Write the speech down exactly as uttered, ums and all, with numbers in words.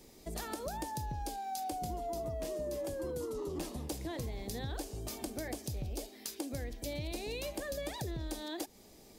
Kalena, birthday, birthday, Kalena.